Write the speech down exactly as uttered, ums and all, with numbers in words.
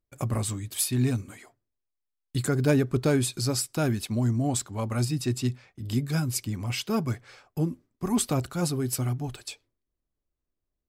образует Вселенную. И когда я пытаюсь заставить мой мозг вообразить эти гигантские масштабы, он просто отказывается работать.